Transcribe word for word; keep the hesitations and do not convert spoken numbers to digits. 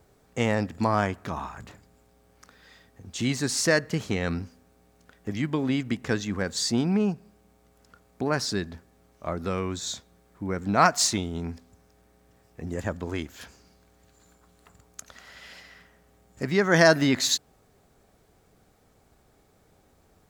and my God." And Jesus said to him, "Have you believed because you have seen me? Blessed are those who have not seen and yet have believed." Have you ever had the experience